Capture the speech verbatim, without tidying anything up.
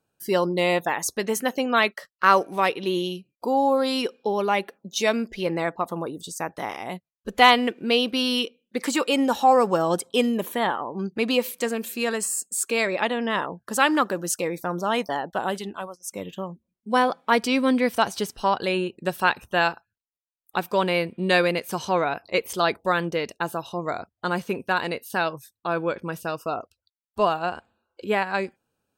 feel nervous, but there's nothing like outrightly gory or like jumpy in there apart from what you've just said there. But then maybe because you're in the horror world in the film, maybe it doesn't feel as scary. I don't know, because I'm not good with scary films either, but I didn't I wasn't scared at all. Well, I do wonder if that's just partly the fact that I've gone in knowing it's a horror. It's like branded as a horror, and I think that in itself I worked myself up. But yeah, I